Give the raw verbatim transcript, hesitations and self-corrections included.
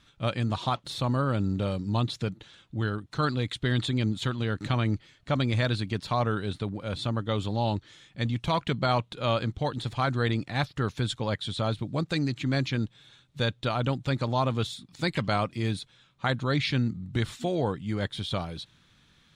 uh, in the hot summer and uh, months that we're currently experiencing, and certainly are coming coming ahead as it gets hotter as the uh, summer goes along. And you talked about uh, importance of hydrating after physical exercise, but one thing that you mentioned that uh, I don't think a lot of us think about is hydration before you exercise.